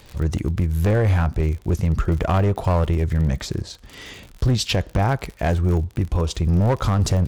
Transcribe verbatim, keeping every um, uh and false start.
or that you'll be very happy with the improved audio quality of your mixes. Please check back as we will be posting more content